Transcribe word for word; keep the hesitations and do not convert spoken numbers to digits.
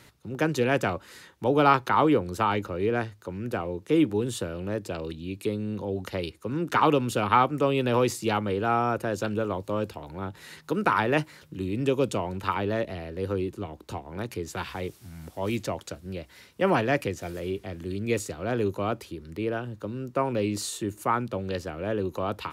咁跟住咧就冇噶啦，搞溶晒佢咧，咁就基本上咧就已經 O K。咁搞到咁上下，咁當然你可以試下味啦，睇下使唔使落多啲糖啦。咁但係咧暖咗個狀態咧，誒、呃、你去落糖咧，其實係唔可以作準嘅，因為咧其實你誒暖嘅時候咧，你會覺得甜啲啦。咁當你雪翻凍嘅時候咧，你會覺得淡